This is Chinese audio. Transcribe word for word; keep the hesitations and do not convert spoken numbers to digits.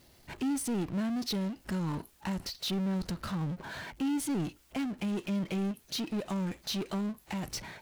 easy manager go at gmail dot com easy m a n a g e r g o at